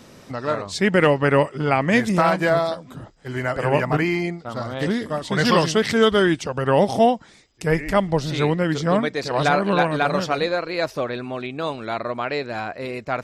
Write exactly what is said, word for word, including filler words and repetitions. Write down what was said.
Claro. Sí, pero pero la media... Estalla, el, Vina, el Villamarín... O sea, sí, con sí, eso sí, los seis que yo te he dicho, pero ojo... que hay campos en sí, segunda división. Tú, tú metes que vas la, a la, la Rosaleda Riazor, el Molinón, la Romareda, eh, Tar